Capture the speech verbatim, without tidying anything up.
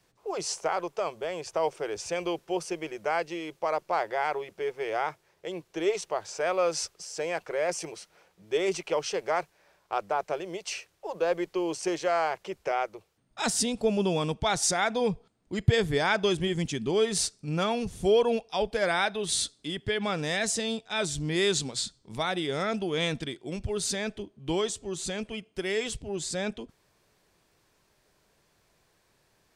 O Estado também está oferecendo possibilidade para pagar o I P V A em três parcelas sem acréscimos, desde que ao chegar a data limite, o débito seja quitado. Assim como no ano passado, o I P V A dois mil e vinte e dois não foram alterados e permanecem as mesmas, variando entre um por cento, dois por cento e três por cento